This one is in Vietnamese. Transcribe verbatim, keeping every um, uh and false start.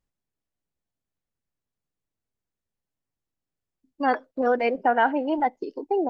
Mà nhớ đến sau đó hình như là chị cũng thích